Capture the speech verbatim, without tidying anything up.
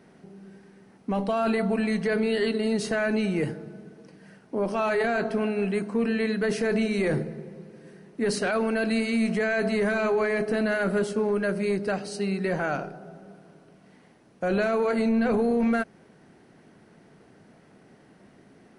مطالب لجميع الإنسانية وغايات لكل البشرية يسعون لإيجادها ويتنافسون في تحصيلها، ألا وإنه ما